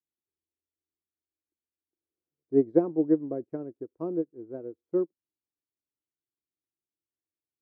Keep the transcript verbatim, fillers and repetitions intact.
The example given by Chanakya Pandit is that a serpent